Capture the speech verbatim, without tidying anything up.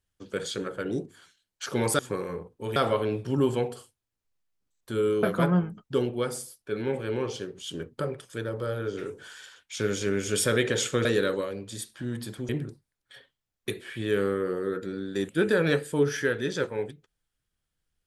vers chez ma famille, je commençais à, enfin, à avoir une boule au ventre de, Ah, quand pas même. d'angoisse, tellement vraiment, je n'aimais pas me trouver là-bas. Je, je, je, je savais qu'à chaque fois, il y allait avoir une dispute et tout. Horrible. Et puis, euh, les deux dernières fois où je suis allé, j'avais envie de